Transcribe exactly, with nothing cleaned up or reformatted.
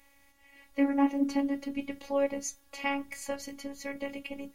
They were not intended to be deployed as tank substitutes or dedicated